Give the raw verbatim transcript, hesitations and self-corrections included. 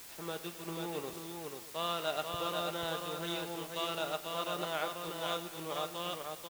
أحمد بن يونس قال أخبرنا زهير قال أخبرنا عبد الله بن عطاء